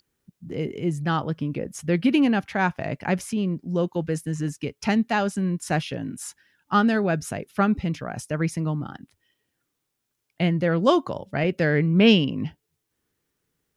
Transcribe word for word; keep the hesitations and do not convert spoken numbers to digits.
is not looking good. So they're getting enough traffic. I've seen local businesses get ten thousand sessions on their website from Pinterest every single month. And they're local, right? They're in Maine.